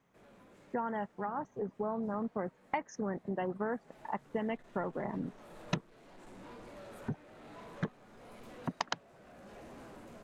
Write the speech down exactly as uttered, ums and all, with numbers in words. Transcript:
John F. Ross is well known for its excellent and diverse academic programs.